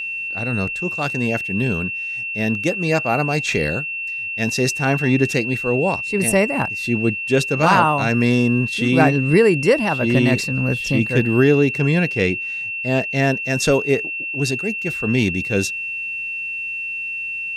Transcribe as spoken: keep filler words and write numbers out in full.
I don't know, two o'clock in the afternoon and get me up out of my chair and say, it's time for you to take me for a walk. She would and say that? She would just about. Wow. I mean, she I really did have she, a connection with Tinker. She could really communicate. And, and, and so it was a great gift for me because